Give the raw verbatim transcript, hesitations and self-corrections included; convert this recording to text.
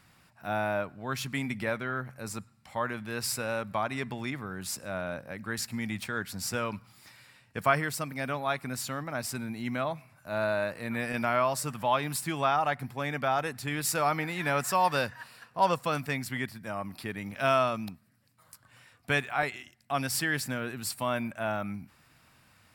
uh, worshiping together as a part of this uh, body of believers uh, at Grace Community Church. And so if I hear something I don't like in a sermon, I send an email. Uh, and and I also, the volume's too loud, I complain about it too. So, I mean, you know, it's all the all the fun things we get to, no, I'm kidding. Um, but I, on a serious note, it was fun. Um,